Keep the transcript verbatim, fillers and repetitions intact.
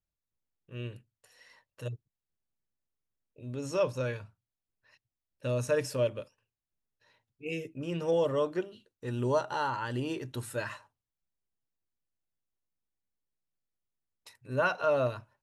امم. طب بالظبط ايوه. طب اسالك سؤال بقى. ايه مين هو الراجل اللي وقع عليه التفاحة؟ لا.